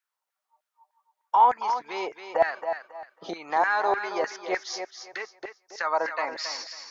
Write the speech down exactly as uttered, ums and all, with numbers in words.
On his way there, he narrowly escapes death several times.